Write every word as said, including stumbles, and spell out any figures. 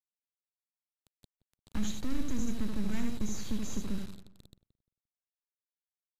А что это за попугай из фиксиков?